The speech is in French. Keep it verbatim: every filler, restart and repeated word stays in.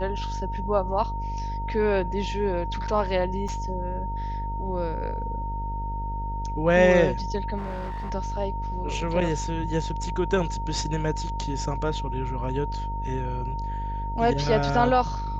je trouve ça plus beau à voir que euh, des jeux euh, tout le temps réalistes euh, ou, euh, ou euh, Ouais, du tel comme euh, Counter-Strike ou je euh, vois, il Call y a of. ce, il y a ce petit côté un petit peu cinématique qui est sympa sur les jeux Riot. Et euh, il Ouais, y puis il y a tout un a. lore.